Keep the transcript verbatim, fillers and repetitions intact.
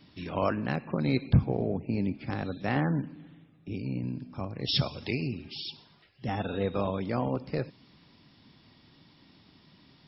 خیال نکنید توهین کردن این کار ساده است. در روایات